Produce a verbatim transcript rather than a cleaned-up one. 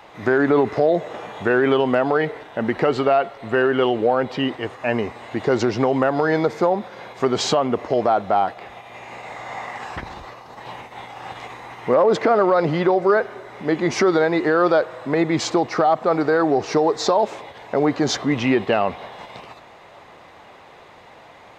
Very little pull, very little memory, and because of that, very little warranty, if any, because there's no memory in the film for the sun to pull that back. We always kind of run heat over it, making sure that any air that may be still trapped under there will show itself, and we can squeegee it down.